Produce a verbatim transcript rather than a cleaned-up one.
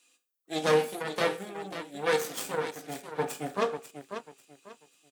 Et il y a aussi un interview, ouais, c'est sûr, tu ne continues pas, continue pas, continue pas, continue pas.